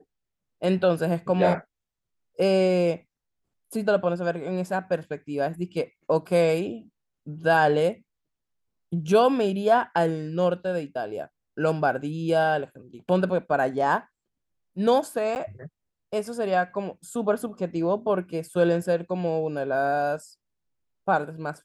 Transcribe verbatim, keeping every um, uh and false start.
Entonces es como, Ya. eh, si te lo pones a ver en esa perspectiva, es de que, ok, dale, yo me iría al norte de Italia, Lombardía, Alejandría, ponte pues para allá. No sé, Ujú. eso sería como súper subjetivo porque suelen ser como una de las partes más